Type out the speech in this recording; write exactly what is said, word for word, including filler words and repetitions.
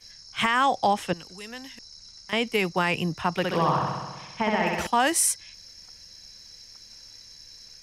how often women who made their way in public life had a close